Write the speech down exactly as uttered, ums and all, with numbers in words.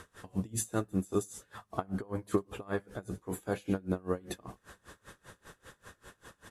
of these sentences I'm going to apply as a professional narrator.